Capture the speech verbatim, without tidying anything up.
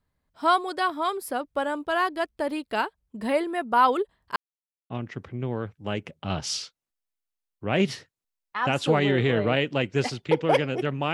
हाँ, मुदा हमसभ परम्परागत तरीका घैलमे bowl entrepreneur like us, right? That's why you're here, Absolutely. right? Like this is people are gonna their mind